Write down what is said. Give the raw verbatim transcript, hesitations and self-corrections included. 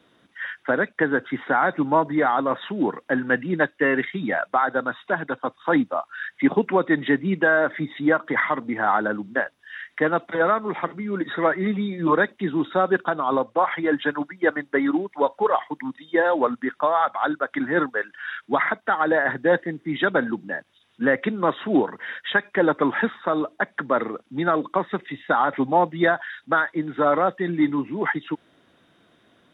فركزت في الساعات الماضية على صور المدينة التاريخية بعدما استهدفت صيدا في خطوة جديدة في سياق حربها على لبنان. كان الطيران الحربي الإسرائيلي يركز سابقا على الضاحية الجنوبية من بيروت وقرى حدودية والبقاع بعلبك الهرمل وحتى على أهداف في جبل لبنان، لكن صور شكلت الحصة الأكبر من القصف في الساعات الماضية مع إنذارات لنزوح سكان